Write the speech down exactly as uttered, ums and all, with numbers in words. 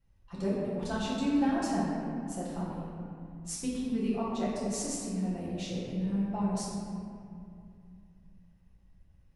"I don't know what I should do without her," said Fanny, speaking with the object of assisting her ladyship in her embarrassment.